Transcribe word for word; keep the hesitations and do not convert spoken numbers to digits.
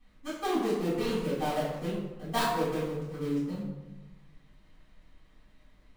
The soldiers were beaten directly, and that will bring them to reason.